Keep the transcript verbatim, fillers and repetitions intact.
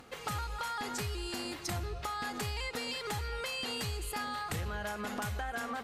पापा जी चंपा देवी मम्मी सा राम पाता राम